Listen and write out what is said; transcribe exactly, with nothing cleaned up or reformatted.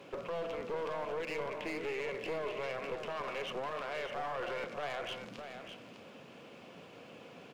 The president goes on radio and T V and tells them, the communists, one and a half hours in advance,